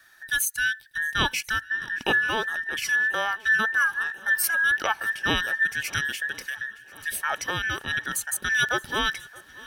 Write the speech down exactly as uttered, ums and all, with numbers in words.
Steak in Werkstätten und Lohnmaschinenwagen lockern und Zulieferer mittelständisch betreiben. Die Fahrteile werden als eskalierbar gut